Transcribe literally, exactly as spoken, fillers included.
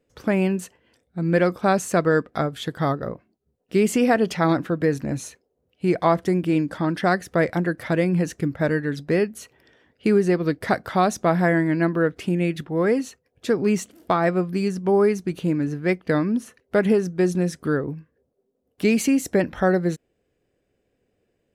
Plains, a middle-class suburb of Chicago. Gacy had a talent for business. He often gained contracts by undercutting his competitors' bids. He was able to cut costs by hiring a number of teenage boys, which at least five of these boys became his victims, but his business grew. Gacy spent part of his